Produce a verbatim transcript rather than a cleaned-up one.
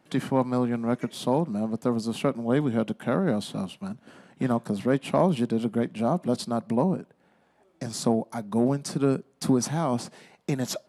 fifty-four million records sold, man, but there was a certain way we had to carry ourselves, man. You know, because Ray Charles, you did a great job. Let's not blow it. And so I go into the to his house, and it's